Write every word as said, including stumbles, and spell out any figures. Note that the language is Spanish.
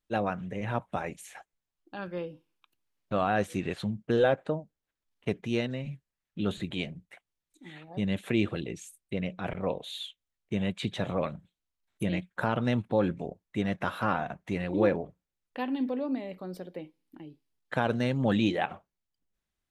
la bandeja paisa. Ok. Te voy a decir, es un plato que tiene lo siguiente. A ver. Tiene frijoles, tiene arroz, tiene chicharrón, tiene Sí. carne en polvo, tiene tajada, tiene Uh, huevo, carne en polvo me desconcerté. Ahí. carne molida,